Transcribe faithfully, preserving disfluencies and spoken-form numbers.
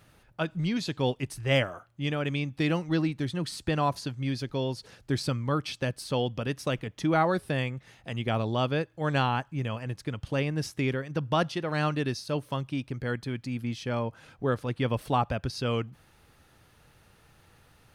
a musical, it's there. You know what I mean? They don't really, there's no spin-offs of musicals. There's some merch that's sold, but it's like a two hour thing and you got to love it or not, you know, and it's going to play in this theater. And the budget around it is so funky compared to a T V show where if like you have a flop episode,